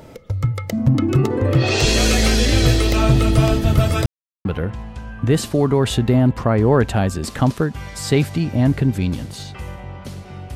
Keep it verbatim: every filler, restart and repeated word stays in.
This four-door sedan prioritizes comfort, safety, and convenience.